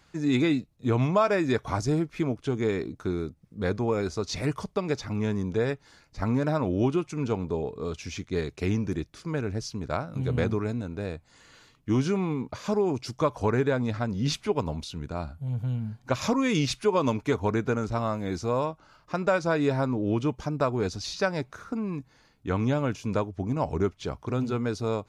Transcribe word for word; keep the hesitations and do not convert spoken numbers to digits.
이게 연말에 이제 과세 회피 목적의 그 매도에서 제일 컸던 게 작년인데 작년에 한 오조쯤 정도 주식에 개인들이 투매를 했습니다. 그러니까 음. 매도를 했는데 요즘 하루 주가 거래량이 한 이십조가 넘습니다. 음흠. 그러니까 하루에 이십조가 넘게 거래되는 상황에서 한 달 사이에 한 오조 판다고 해서 시장에 큰 영향을 준다고 보기는 어렵죠. 그런 점에서